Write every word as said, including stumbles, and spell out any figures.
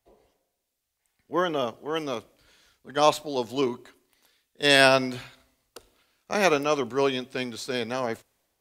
We're in the we're in the, the Gospel of Luke, and I had another brilliant thing to say, and now I